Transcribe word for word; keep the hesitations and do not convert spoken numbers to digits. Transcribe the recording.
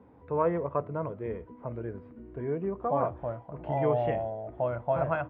とはいえ若手なのでファンドレイズというよりかは、はいはいはい、企業支援、はいはいはい